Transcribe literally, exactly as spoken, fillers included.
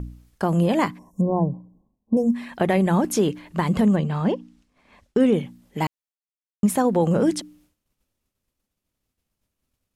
có nghĩa là người. Nhưng ở đây nó chỉ bản thân người nói. 을 là sau bổ ngữ.